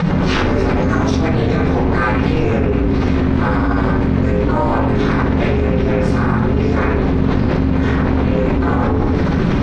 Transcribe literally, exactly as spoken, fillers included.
ที่จะนะครับช่วยในเรื่องของการให้เงินเงินก้อนนะครับเป็นเงินเงินสารมีการเงินก้อน